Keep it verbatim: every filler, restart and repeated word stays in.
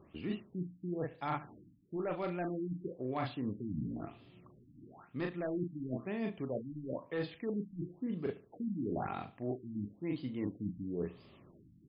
Justice U S A pour la voix de l'Amérique, Washington. Mettre la route du matin, tout d'abord, est-ce que le possible là pour un train qui vient de